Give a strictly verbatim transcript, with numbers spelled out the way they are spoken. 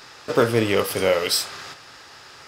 Separate video for those.